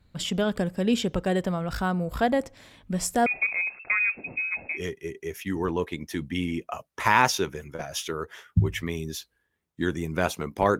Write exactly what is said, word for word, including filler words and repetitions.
המשבר הכלכלי שפקד את הממלכה המאוחדת בסתיו. If you were looking to be a passive investor, which means you're the investment partner